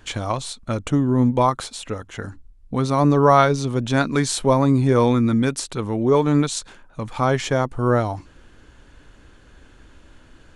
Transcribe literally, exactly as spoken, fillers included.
house, a two-room box structure, was on the rise of a gently swelling hill in the midst of a wilderness of high chaparral.